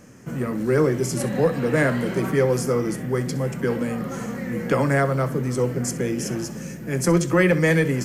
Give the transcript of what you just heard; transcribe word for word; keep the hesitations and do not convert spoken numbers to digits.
You know, really, this is important to them, that they feel as though there's way too much building, we don't have enough of these open spaces, and so it's great amenities.